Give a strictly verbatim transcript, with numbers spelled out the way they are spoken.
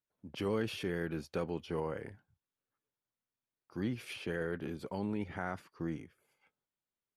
Joy shared is double joy. Grief shared is only half grief.